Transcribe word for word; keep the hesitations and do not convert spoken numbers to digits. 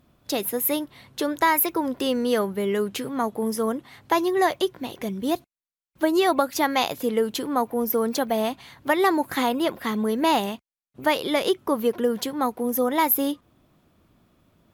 Trẻ sơ sinh, chúng ta sẽ cùng tìm hiểu về lưu trữ máu cuống rốn và những lợi ích mẹ cần biết. Với nhiều bậc cha mẹ thì lưu trữ máu cuống rốn cho bé vẫn là một khái niệm khá mới mẻ. Vậy lợi ích của việc lưu trữ máu cuống rốn là gì?